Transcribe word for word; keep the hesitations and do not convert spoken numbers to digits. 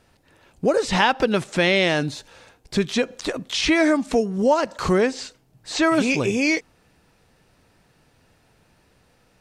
What has happened to fans to, j- to cheer him for what, Chris? Seriously. He, he,